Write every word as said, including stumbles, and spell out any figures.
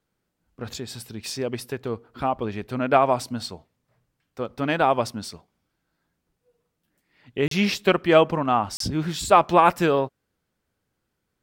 Bratři a sestry, chci, abyste to chápali, že to nedává smysl. To, to nedává smysl. Ježíš trpěl pro nás. Už zaplatil